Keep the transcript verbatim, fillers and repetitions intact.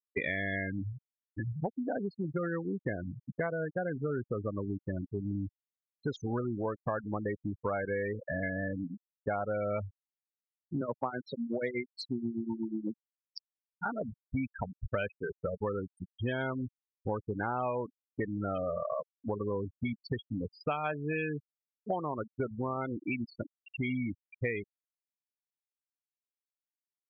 and, and hope you guys just enjoy your weekend. You gotta gotta enjoy yourselves on the weekend. So we just really work hard Monday through Friday, and gotta you know find some way to kind of decompress yourself, whether it's the gym, working out, getting uh, one of those deep tissue massages, going on a good run, eating some cheesecake.